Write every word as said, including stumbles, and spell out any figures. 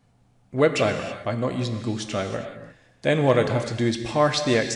WebDriver by not using GhostDriver. Then what I'd have to do is parse the X